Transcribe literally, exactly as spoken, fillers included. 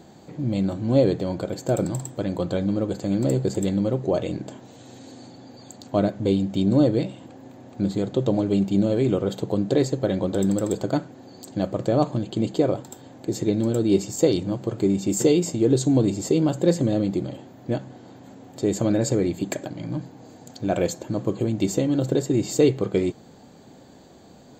Menos nueve tengo que restar, ¿no? Para encontrar el número que está en el medio, que sería el número cuarenta. Ahora, veintinueve, ¿no es cierto? Tomo el veintinueve y lo resto con trece para encontrar el número que está acá, en la parte de abajo, en la esquina izquierda, que sería el número dieciséis, ¿no? Porque dieciséis, si yo le sumo dieciséis más trece me da veintinueve, ¿ya? De esa manera se verifica también, ¿no? La resta, ¿no? Porque veintiséis menos trece es dieciséis, porque